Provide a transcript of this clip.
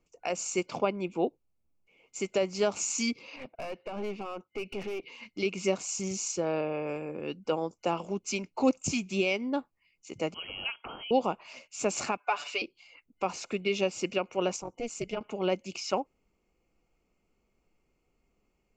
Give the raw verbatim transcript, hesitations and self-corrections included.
à ces trois niveaux. C'est-à-dire si euh, tu arrives à intégrer l'exercice euh, dans ta routine quotidienne, c'est-à-dire chaque jour, ça sera parfait. Parce que déjà, c'est bien pour la santé, c'est bien pour l'addiction.